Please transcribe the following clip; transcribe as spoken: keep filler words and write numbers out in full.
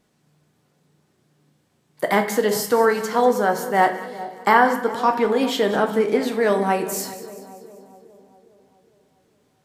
The Exodus story tells us that as the population of the Israelites